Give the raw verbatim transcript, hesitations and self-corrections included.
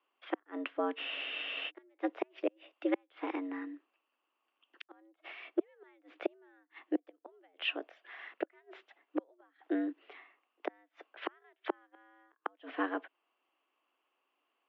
verantworten, können wir tatsächlich die Welt verändern. Und nehmen wir mal das Thema mit dem Umweltschutz. Du kannst beobachten, dass Fahrradfahrer, Autofahrer